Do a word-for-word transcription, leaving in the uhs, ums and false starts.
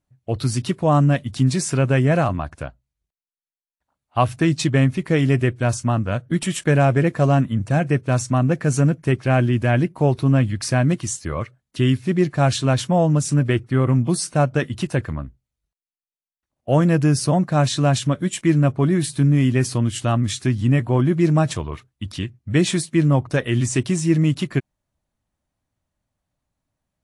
otuz iki puanla ikinci sırada yer almakta. Hafta içi Benfica ile deplasmanda üç üç berabere kalan Inter deplasmanda kazanıp tekrar liderlik koltuğuna yükselmek istiyor, keyifli bir karşılaşma olmasını bekliyorum bu stadda iki takımın. Oynadığı son karşılaşma üç bir Napoli üstünlüğü ile sonuçlanmıştı, yine gollü bir maç olur. iki beş yüz bir nokta elli sekiz yirmi iki